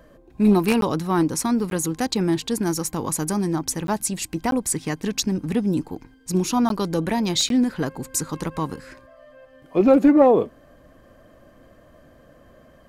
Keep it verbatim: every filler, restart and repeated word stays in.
Mimo wielu odwołań do sądu w rezultacie mężczyzna został osadzony na obserwacji w szpitalu psychiatrycznym w Rybniku. Zmuszono go do brania silnych leków psychotropowych. Odlatywałem.